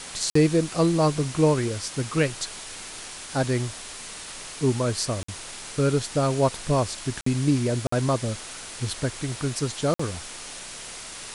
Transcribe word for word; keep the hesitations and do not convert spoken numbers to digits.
save in Allah the Glorious, the Great, adding, O my son, heardest thou what passed between me and thy mother respecting Princess Jauharah?